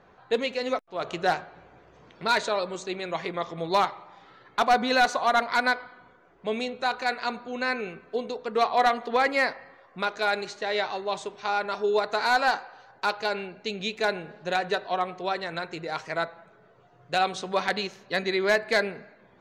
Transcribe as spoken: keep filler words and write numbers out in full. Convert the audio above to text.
Demikian juga tua kita. Masyaallah muslimin rahimakumullah. Apabila seorang anak memintakan ampunan untuk kedua orang tuanya, maka niscaya Allah Subhanahu wa taala akan tinggikan derajat orang tuanya nanti di akhirat. Dalam sebuah hadis yang diriwayatkan